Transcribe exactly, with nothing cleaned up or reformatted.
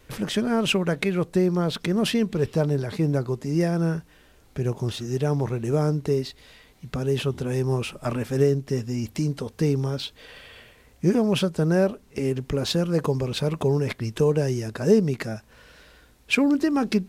reflexionar sobre aquellos temas que no siempre están en la agenda cotidiana, pero consideramos relevantes, y para eso traemos a referentes de distintos temas. Y hoy vamos a tener el placer de conversar con una escritora y académica sobre un tema que